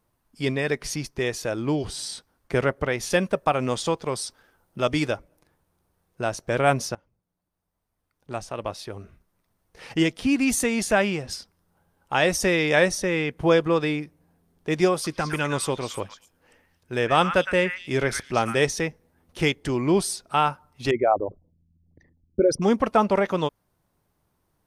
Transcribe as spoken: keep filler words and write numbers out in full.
y en Él existe esa luz que representa para nosotros la vida, la esperanza, la salvación. Y aquí dice Isaías a ese, a ese pueblo de, de Dios y también a nosotros hoy: levántate y resplandece, que tu luz ha llegado. Pero es muy importante reconocer